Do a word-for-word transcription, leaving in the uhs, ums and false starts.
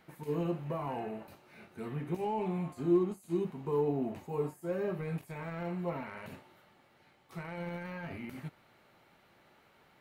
football. Cause we going to the Super Bowl for the seventh time round. Cry.